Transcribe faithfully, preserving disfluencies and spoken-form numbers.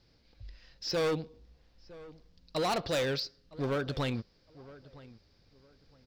So, so a lot of players revert to playing. Revert to playing.